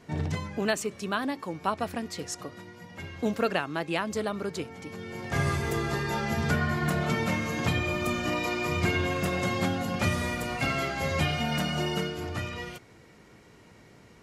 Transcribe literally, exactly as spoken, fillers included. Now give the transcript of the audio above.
Una settimana con Papa Francesco. Un programma di Angela Ambrogetti.